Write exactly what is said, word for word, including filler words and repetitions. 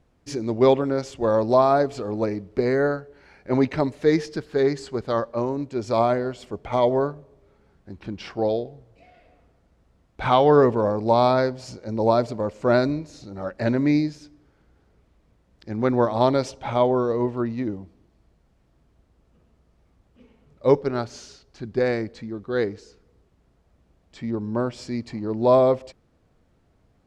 in the wilderness where our lives are laid bare and we come face to face with our own desires for power and control, power over our lives and the lives of our friends and our enemies, and when we're honest, power over you. Open us today to your grace, to your mercy, to your love,